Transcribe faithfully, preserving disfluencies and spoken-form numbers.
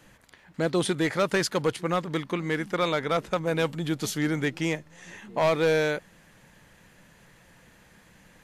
मैं तो उसे देख रहा था, इसका बचपना तो बिल्कुल मेरी तरह लग रहा था। मैंने अपनी जो तस्वीरें देखी हैं और